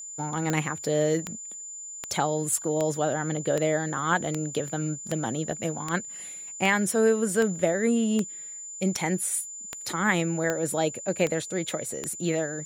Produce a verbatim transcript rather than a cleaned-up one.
long, and I have to tell schools whether I'm going to go there or not and give them the money that they want. And so it was a very intense time where it was like, okay, there's three choices. Either